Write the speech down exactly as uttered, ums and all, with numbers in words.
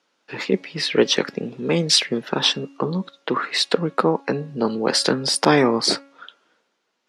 The hippies, rejecting mainstream fashion, looked to historical and non-Western styles.